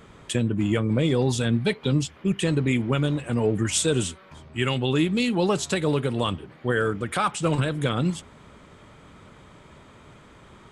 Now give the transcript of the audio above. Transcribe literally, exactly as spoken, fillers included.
tend to be young males, and victims who tend to be women and older citizens. You don't believe me? Well, let's take a look at London, where the cops don't have guns.